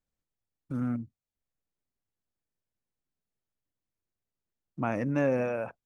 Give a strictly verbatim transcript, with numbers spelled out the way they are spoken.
مم. مع ان